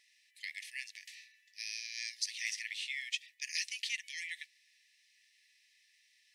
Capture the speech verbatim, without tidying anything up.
Quite good friends, but uh, I was like, yeah, he's gonna be huge. But I think he had to borrow your